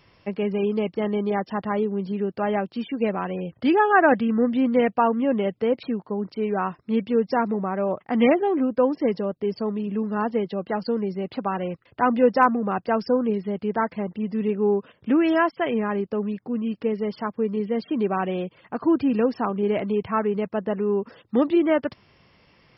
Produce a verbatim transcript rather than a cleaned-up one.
ကယ်ဆယ်ရေးနဲ့ပြန်လည်နေရာချထားရေးဝန်ကြီးတို့တွားရောက်ကြည့်ရှုခဲ့ပါတယ်။အဓိကကတော့ဒီမွန်ပြည်နယ်ပေါင်မြို့နယ်သဲဖြူကုန်းကျေးရွာမြေပြိုကျမှုမှာတော့အနည်းဆုံးလူသုံးဆယ်ကျော်သေဆုံးပြီးလူငါးဆယ်ကျော်ပျောက်ဆုံးနေဆဲဖြစ်ပါတယ်။တောင်ပြိုကျမှုမှာပျောက်ဆုံးနေဆဲဒေသခံပြည်သူတွေကိုလူအင်အားစက်အင်အားတွေသုံးပြီးကူညီကယ်ဆယ်ရှာဖွေနေဆဲရှိနေပါတယ်။အခုထိလှုပ်ဆောင်နေတဲ့အနေအထားတွေနဲ့ပတ်သက်လို့မွန်ပြည်နယ်